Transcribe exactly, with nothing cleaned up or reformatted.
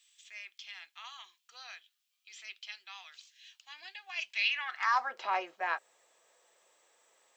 Save ten. Oh, good. You saved ten dollars. Well, I wonder why they don't advertise that.